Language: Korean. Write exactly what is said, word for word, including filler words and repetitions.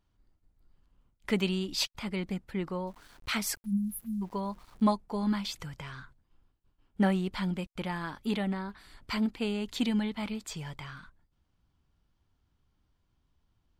그들이 식탁을 베풀고 파수꾼을 세우고 먹고 마시도다. 너희 방백들아 일어나 방패에 기름을 바를지어다.